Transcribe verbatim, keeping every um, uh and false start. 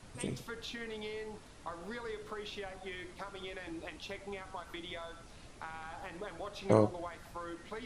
Thanks for tuning in. I really appreciate you coming in and, and checking out my video uh, and, and watching it all the way through. Please